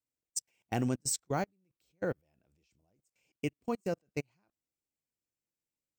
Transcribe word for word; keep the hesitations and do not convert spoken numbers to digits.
And when describing the caravan of Ishmaelites, it points out that they have